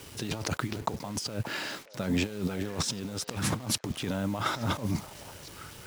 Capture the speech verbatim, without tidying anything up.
dělat takovýhle kopance, takže, takže vlastně jeden z telefonát s Putinem a